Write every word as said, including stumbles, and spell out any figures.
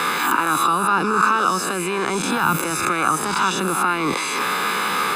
Einer Frau war im Lokal aus Versehen ein Tierabwehrspray aus der Tasche gefallen.